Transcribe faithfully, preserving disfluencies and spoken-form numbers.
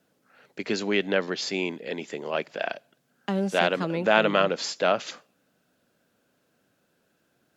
because we had never seen anything like that. I was that am- that amount of stuff.